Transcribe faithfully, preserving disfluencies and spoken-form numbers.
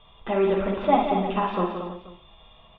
There is a princess in the castle.